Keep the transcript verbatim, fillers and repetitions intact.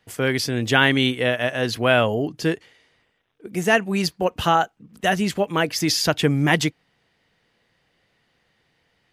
Ferguson and Jamie uh, as well. To because that is what part that is what makes this such a magic.